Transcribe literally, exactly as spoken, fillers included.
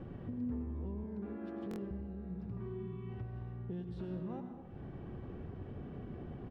It's a hot